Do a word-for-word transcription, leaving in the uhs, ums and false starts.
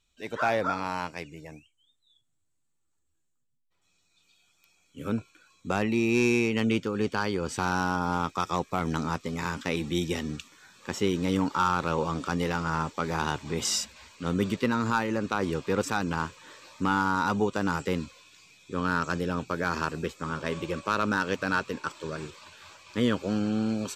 Ikot tayo mga kaibigan. Yun. Bali, nandito ulit tayo sa cacao farm ng ating uh, kaibigan. Kasi ngayong araw ang kanilang uh, pag-harvest. No, medyo tinanghali lang tayo pero sana maabutan natin yung uh, kanilang pag-harvest mga kaibigan para makita natin actual. Ngayon kung